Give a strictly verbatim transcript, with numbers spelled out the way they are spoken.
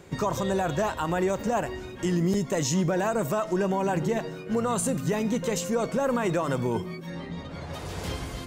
Korxonalarda amaliyotlar, ilmiy tajribalar va ulamolarga munosib yangi kashfiyotlar maydoni bu.